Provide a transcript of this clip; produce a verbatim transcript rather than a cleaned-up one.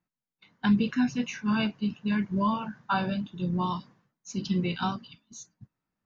"And because the tribe declared war, I went to the wall," seconded the alchemist.